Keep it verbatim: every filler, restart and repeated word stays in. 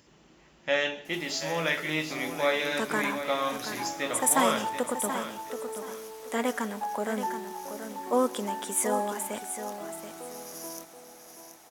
and it is more likely to require two incomes instead of one. 些細な一言が誰かの心に大きな傷を負わせ